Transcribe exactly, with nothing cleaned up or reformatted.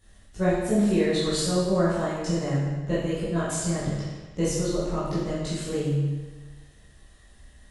Threats and fears were so horrifying to them that they could not stand it. This was what prompted them to flee.